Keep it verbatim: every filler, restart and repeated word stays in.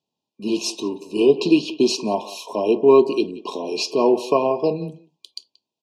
Willst du wirklich bis nach Freiburg im Breisgau fahren?